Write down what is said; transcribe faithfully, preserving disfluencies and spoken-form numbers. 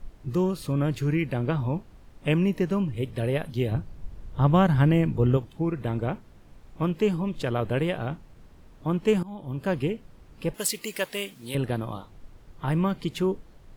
ᱫᱚ ᱥᱚᱱᱟᱡᱷᱩᱨᱤ ᱰᱟᱸᱜᱟ ᱦᱚᱸ ᱮᱢᱱᱤ ᱛᱮᱫᱚᱢ ᱦᱮᱡ ᱫᱟᱲᱮᱭᱟᱜ ᱜᱮᱭᱟ᱾ ᱟᱵᱟᱨ ᱦᱟᱱᱮ ᱵᱚᱞᱞᱚᱵᱷᱯᱩᱨ ᱰᱟᱸᱜᱟ ᱚᱱᱛᱮ ᱦᱚᱸᱢ ᱪᱟᱞᱟᱣ ᱫᱟᱲᱮᱭᱟᱜᱼᱟ᱾ ᱚᱱᱛᱮ ᱦᱚᱸ ᱚᱱᱠᱟᱜᱮ ᱠᱮᱯᱟᱥᱤᱴᱤ ᱠᱟᱛᱮ ᱧᱮᱞ ᱜᱟᱱᱚᱜᱼᱟ᱾ ᱟᱭᱢᱟ ᱠᱤᱪᱷᱩ